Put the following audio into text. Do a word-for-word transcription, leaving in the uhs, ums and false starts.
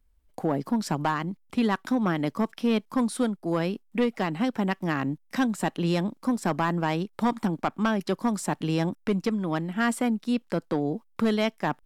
ขวยของชาวบ้านที่ลักเข้ามาในขอบเขตของสวนกล้วยด้วยการให้พนักงานขังสัตว์เลี้ยงของชาวบ้านไว้พร้อมทั้งปรับเมินเจ้าของสัตว์เลี้ยงเป็นจำนวน ห้าแสน กีบต่อตัวเพื่อแลกกับ